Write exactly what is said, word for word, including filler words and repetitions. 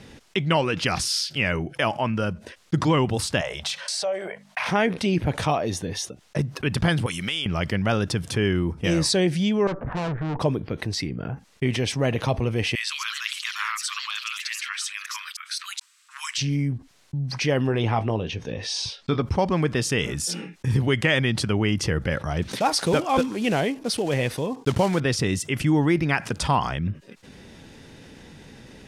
acknowledge us, you know, on the, the global stage. So how deep a cut is this then? It, it depends what you mean, like in relative to, you know. So if you were a casual comic book consumer who just read a couple of issues or whatever they could get their hands on and whatever looked interesting in the comic book store, would you generally have knowledge of this? So the problem with this is, we're getting into the weeds here a bit, right? That's cool. The, um, the, you know, that's what we're here for. The problem with this is, if you were reading at the time,